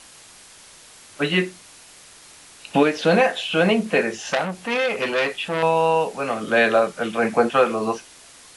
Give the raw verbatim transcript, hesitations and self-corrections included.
Oye, pues suena, suena interesante el hecho, bueno, la- la- el reencuentro de los dos.